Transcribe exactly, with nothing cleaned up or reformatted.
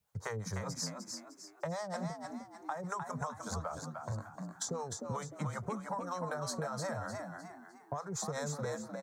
occasions, and I have no compunctions about it. So when, if you put part of your mask down there, understand that